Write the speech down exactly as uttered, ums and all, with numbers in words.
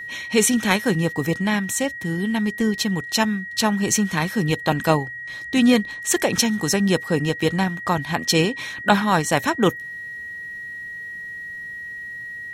Hệ sinh thái khởi nghiệp của Việt Nam xếp thứ năm mươi tư trên một trăm trong hệ sinh thái khởi nghiệp toàn cầu. Tuy nhiên, sức cạnh tranh của doanh nghiệp khởi nghiệp Việt Nam còn hạn chế, đòi hỏi giải pháp đột